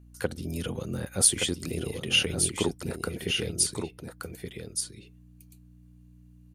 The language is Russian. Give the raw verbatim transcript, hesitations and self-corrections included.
Координированное осуществление решений крупных конференций. крупных конференций.